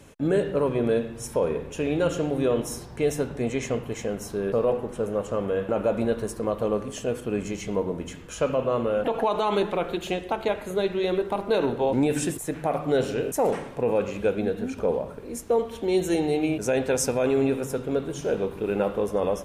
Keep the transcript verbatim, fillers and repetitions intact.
My robimy swoje, czyli inaczej mówiąc pięćset pięćdziesiąt tysięcy co roku przeznaczamy na gabinety stomatologiczne, w których dzieci mogą być przebadane. Dokładamy praktycznie tak, jak znajdujemy partnerów, bo nie wszyscy partnerzy chcą prowadzić gabinety w szkołach. I stąd między innymi zainteresowanie Uniwersytetu Medycznego, który na to znalazł